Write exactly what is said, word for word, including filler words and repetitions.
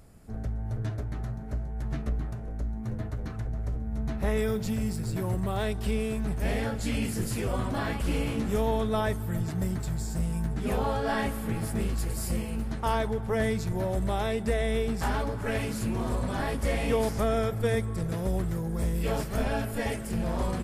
Hail Jesus, you're my King. Hail Jesus, you're my King. Your life frees me to sing. Your life frees me to sing. I will praise you all my days. I will praise you all my days. You're perfect in all your ways. You're perfect in all